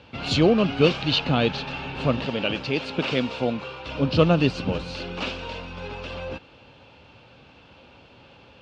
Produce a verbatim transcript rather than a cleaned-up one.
Fiktion und Wirklichkeit von Kriminalitätsbekämpfung und Journalismus.